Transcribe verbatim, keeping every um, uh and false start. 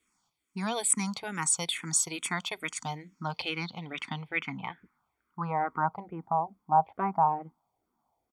You are listening to a message from City Church of Richmond, located in Richmond, Virginia. We are a broken people, loved by God,